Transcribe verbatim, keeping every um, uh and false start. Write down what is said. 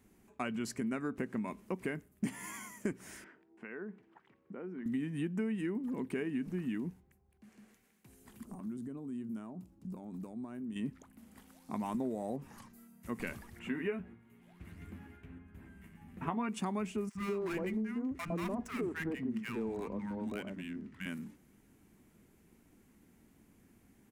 I just can never pick them up. Okay. Fair. That's, you, you do you. Okay, you do you. I'm just gonna leave now. Don't don't mind me. I'm on the wall. Okay, shoot ya. How much? How much does the lightning do? Enough to freaking kill a normal enemy, man.